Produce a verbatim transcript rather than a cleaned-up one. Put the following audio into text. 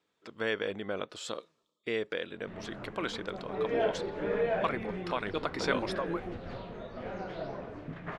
V V-nimellä tuossa E P-linen musiikki. Paljon siitä nyt on aika vuosi? Pari vuotta. Pari. Jotakin semmoista.